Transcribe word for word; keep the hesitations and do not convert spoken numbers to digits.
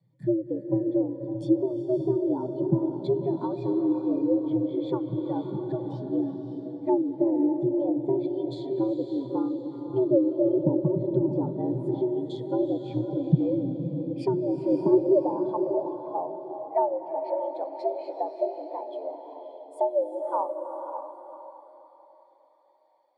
可以给观众提供一个像鸟一般真正翱翔于纽约城市上空的空中体验，让你在离地面三十英尺高的地方，面对一个一百八十度角的四十英尺高的穹顶投影，上面是八月的航空井口，让人产生一种真实的飞行感觉。三月一号。